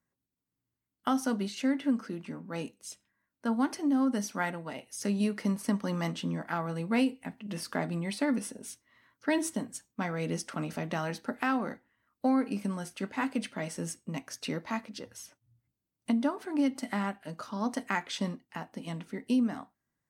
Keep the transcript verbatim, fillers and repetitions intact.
Also, be sure to include your rates. They'll want to know this right away, so you can simply mention your hourly rate after describing your services. For instance, my rate is twenty-five dollars per hour, or you can list your package prices next to your packages. And don't forget to add a call to action at the end of your email.